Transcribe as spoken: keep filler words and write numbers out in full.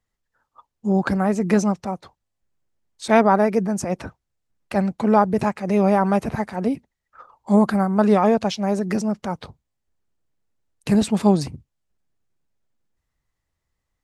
وكان عايز الجزمة بتاعته. صعب عليا جدا ساعتها. كان كله قاعد بيضحك عليه وهي عمالة تضحك عليه، وهو كان عمال يعيط عشان عايز الجزمة بتاعته. كان اسمه فوزي.